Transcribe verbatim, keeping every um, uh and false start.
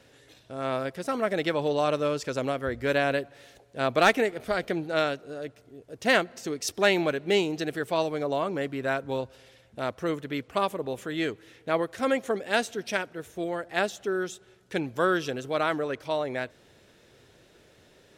because uh, I'm not going to give a whole lot of those because I'm not very good at it. Uh, but I can, I can uh, attempt to explain what it means, and if you're following along, maybe that will uh, prove to be profitable for you. Now, we're coming from Esther chapter four. Esther's conversion is what I'm really calling that.